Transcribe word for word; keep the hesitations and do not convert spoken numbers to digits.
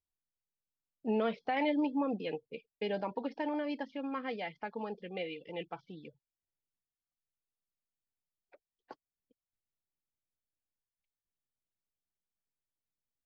No está en el mismo ambiente, pero tampoco está en una habitación más allá, está como entre medio, en el pasillo.